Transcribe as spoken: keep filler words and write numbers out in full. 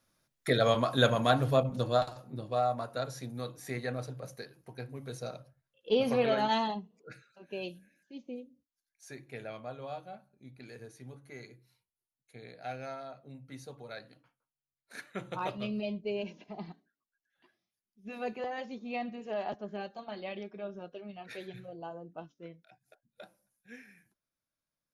Que la mamá, la mamá nos va, nos va, nos va a matar si, no, si ella no hace el pastel, porque es muy pesada. Es Mejor que lo haga. verdad. Ok, sí, sí. Sí, que la mamá lo haga y que les decimos que, que haga un piso por año. Ay, no inventes. Se va a quedar así gigante, se va- hasta se va a tamalear, yo creo, se va a terminar cayendo de lado el pastel.